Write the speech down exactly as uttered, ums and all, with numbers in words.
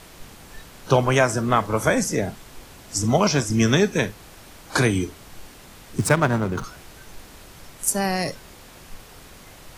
то моя земна професія зможе змінити країну. І це мене надихає. Це